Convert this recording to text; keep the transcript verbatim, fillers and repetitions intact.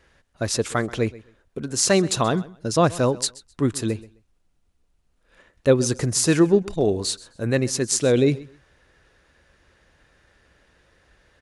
I said frankly, but at the same time, as I felt, brutally. There was a considerable pause, and then he said slowly,